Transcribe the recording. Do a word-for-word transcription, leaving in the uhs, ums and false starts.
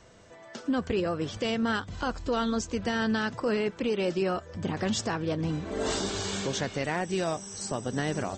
No prije ovih tema, aktualnosti dana koje je priredio Dragan Štavljanin. Slušate radio Slobodna Evropa.